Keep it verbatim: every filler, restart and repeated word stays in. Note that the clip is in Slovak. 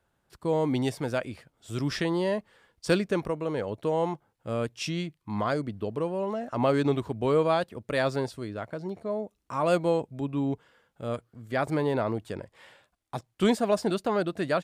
my nie sme za ich zrušenie. Celý ten problém je o tom, či majú byť dobrovoľné a majú jednoducho bojovať o priazeň svojich zákazníkov, alebo budú viac menej nanútené. A tu im sa vlastne dostávame do tej ďalšej